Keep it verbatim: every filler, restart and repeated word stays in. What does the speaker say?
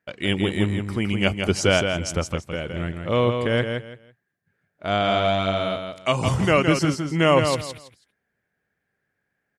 in, in, in cleaning up the set and stuff like that. And you're like, oh, okay. Uh, oh, no, this is, no.